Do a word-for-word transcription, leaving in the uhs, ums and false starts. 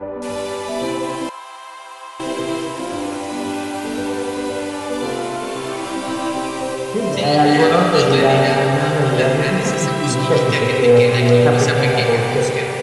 Sí, hay algunos desde la esa se puso que te queda en esa pequeña búsqueda.